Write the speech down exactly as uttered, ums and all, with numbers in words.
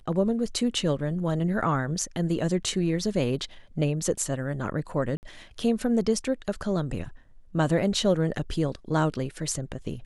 A woman with two children, one in her arms and the other two years of age, names et cetera not recorded, came from the District of Columbia. Mother and children appealed loudly for sympathy.